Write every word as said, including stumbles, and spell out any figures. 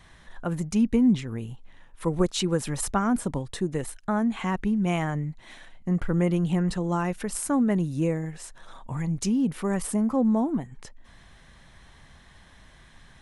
of the deep injury for which she was responsible to this unhappy man in permitting him to lie for so many years, or indeed for a single moment.